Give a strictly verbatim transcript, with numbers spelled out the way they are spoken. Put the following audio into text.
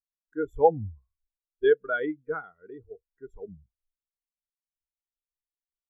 hokke som, det blei gæli hokke som.